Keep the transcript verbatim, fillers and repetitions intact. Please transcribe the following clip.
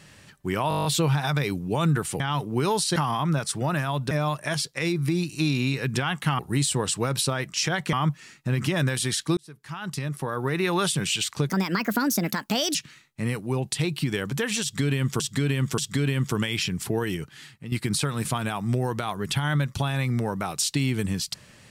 We also have a wonderful account, will save dot com. That's one L, L S A V E dot com resource website. Check out. And again, there's exclusive content for our radio listeners. Just click on that microphone center top page, and it will take you there. But there's just good info, good info, good information for you. And you can certainly find out more about retirement planning, more about Steve and his